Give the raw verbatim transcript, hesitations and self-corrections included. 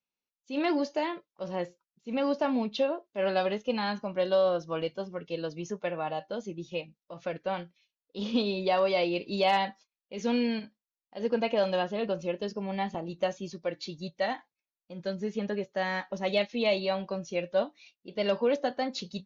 Sí me gusta, o sea, es- sí me gusta mucho, pero la verdad es que nada más compré los boletos porque los vi súper baratos y dije, ofertón, y ya voy a ir. Y ya es un, haz de cuenta que donde va a ser el concierto es como una salita así súper chiquita, entonces siento que está, o sea, ya fui ahí a un concierto y te lo juro, está tan chiquito